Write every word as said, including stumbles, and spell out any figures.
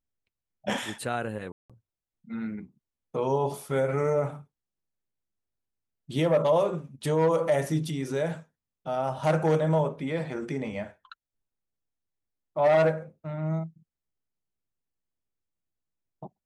विचार है वो। हम्म, तो फिर ये बताओ, जो ऐसी चीज है आ, हर कोने में होती है, हिलती नहीं है, और हम्म,